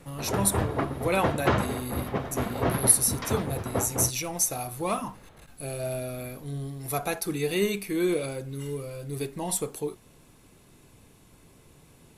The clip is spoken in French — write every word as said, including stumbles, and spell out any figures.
Hein, je pense qu'on voilà, on a des, des, dans nos sociétés, on a des exigences à avoir. Euh, on ne va pas tolérer que euh, nos, euh, nos vêtements soient pro-